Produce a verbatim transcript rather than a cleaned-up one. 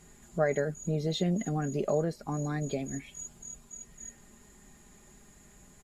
writer, musician, and one of the oldest online gamers.